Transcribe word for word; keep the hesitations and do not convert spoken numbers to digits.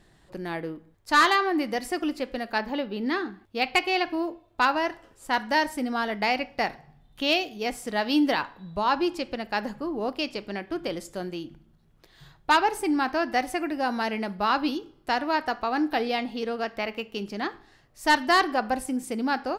చాలా మంది దర్శకులు చెప్పిన కథలు విన్నా ఎట్టకేలకు పవర్, సర్దార్ సినిమాల director K S Ravindra Bobby చెప్పిన కథకు ఓకే చెప్పినట్టు తెలుస్తోంది. పవర్ సినిమాతో దర్శకుడిగా మారిన బాబీ తర్వాత పవన్ కళ్యాణ్ హీరోగా తెరకెక్కించిన సర్దార్ గబ్బర్ సింగ్ సినిమాతో